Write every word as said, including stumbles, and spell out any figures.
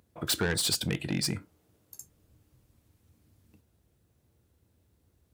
experience just to make it easy.